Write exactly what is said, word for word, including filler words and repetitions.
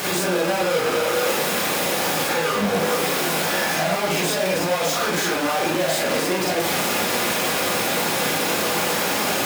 is in another parable. I know what you're saying is a lot of scripture, right? Yes, at the same time.